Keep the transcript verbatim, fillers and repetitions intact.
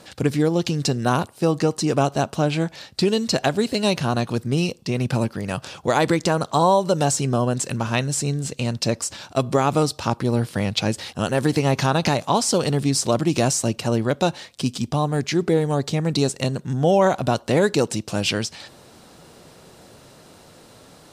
But if you're looking to not feel guilty about that pleasure, tune in to Everything Iconic with me, Danny Pellegrino, where I break down all the messy moments and behind-the-scenes antics of Bravo's popular franchise. And on Everything Iconic, I also interview celebrity guests like Kelly Ripa, Keke Palmer, Drew Barrymore, Cameron Diaz, and more about their guilty pleasures.